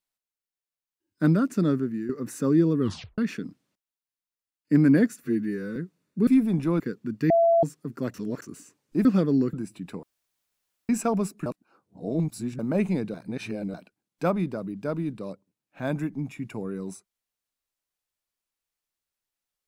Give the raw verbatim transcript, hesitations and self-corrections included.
And that's an overview of cellular respiration. In the next video, if you've enjoyed it, the details of galactolexis, if you'll have a look at this tutorial, please help us print home and making a donation at w w w dot handwritten tutorials